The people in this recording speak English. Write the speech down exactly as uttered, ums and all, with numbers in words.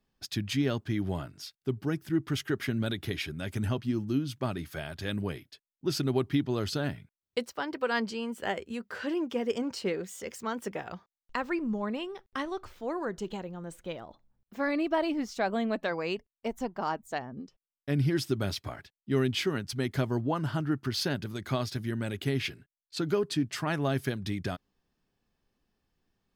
to G L P ones, the breakthrough prescription medication that can help you lose body fat and weight. Listen to what people are saying. It's fun to put on jeans that you couldn't get into six months ago. Every morning, I look forward to getting on the scale. For anybody who's struggling with their weight, it's a godsend. And here's the best part. Your insurance may cover one hundred percent of the cost of your medication. So go to try life M D dot com.